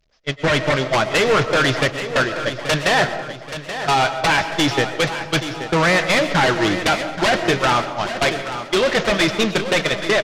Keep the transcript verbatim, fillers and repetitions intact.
in twenty twenty-one. They were thirty-six and thirty-six. The Nets uh, last season with, with Durant and Kyrie got swept in round one. Like, you look at some of these teams that have taken a dip.